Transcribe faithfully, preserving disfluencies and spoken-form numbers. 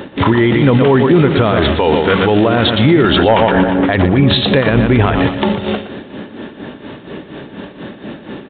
creating a more unitized vote that will last years longer, and we stand behind it.